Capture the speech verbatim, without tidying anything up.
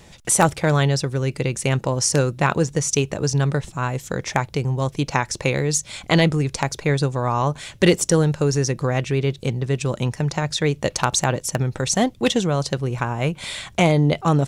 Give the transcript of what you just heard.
South Carolina is a really good example. So that was the state that was number five for attracting wealthy taxpayers, and I believe taxpayers overall, but it still imposes a graduated individual income tax rate that tops out at seven percent, which is relatively high. And on the